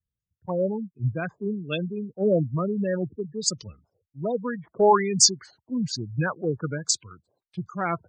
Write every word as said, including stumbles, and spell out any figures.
planning, investing, lending, and money management disciplines. Leverage Corient's exclusive network of experts to craft